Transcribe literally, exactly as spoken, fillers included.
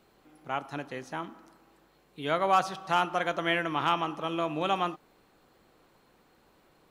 ప్రార్థన చేశాం. యోగ వాసిష్ఠాంతర్గతమైన మహామంత్రంలో మూలమంత్రం